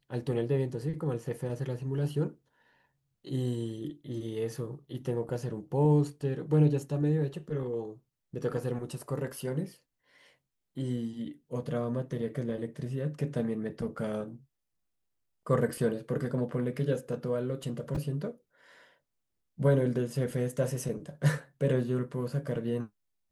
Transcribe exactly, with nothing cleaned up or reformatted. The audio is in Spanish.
al túnel de viento, sí, como el C F a hacer la simulación. Y, y eso, y tengo que hacer un póster. Bueno, ya está medio hecho, pero me toca hacer muchas correcciones. Y otra materia que es la electricidad, que también me toca correcciones, porque como ponle que ya está todo al ochenta por ciento. Bueno, el del C F está a sesenta, pero yo lo puedo sacar bien